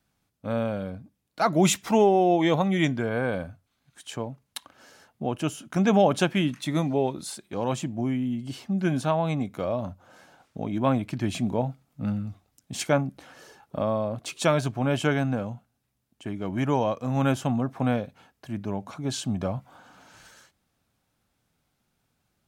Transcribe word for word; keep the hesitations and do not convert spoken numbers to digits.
예, 딱 오십 퍼센트의 확률인데, 그렇죠? 뭐 어쩔 수, 근데 뭐 어차피 지금 뭐 여럿이 모이기 힘든 상황이니까 뭐 이왕 이렇게 되신 거, 음, 시간 어, 직장에서 보내셔야겠네요. 저희가 위로와 응원의 선물 보내드리도록 하겠습니다.